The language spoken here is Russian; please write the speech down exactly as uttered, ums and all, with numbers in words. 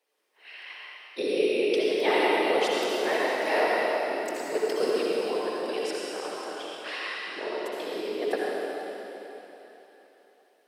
И для меня это очень такая, какой-то такой ребенок, я бы сказала тоже. Вот. И это